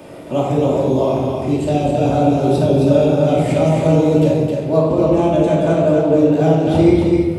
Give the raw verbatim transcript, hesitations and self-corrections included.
رحمه الله كتابها من سلسلة الشرح وكنا نتكلم بالأمس